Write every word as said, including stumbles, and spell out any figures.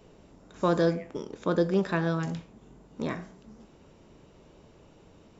for the for the green colour one ya